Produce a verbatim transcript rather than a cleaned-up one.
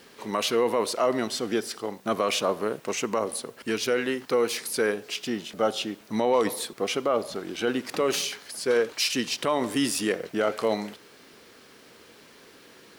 Maszerował z armią sowiecką na Warszawę, proszę bardzo. Jeżeli ktoś chce czcić braci Mołojców, proszę bardzo. Jeżeli ktoś chce czcić tą wizję, jaką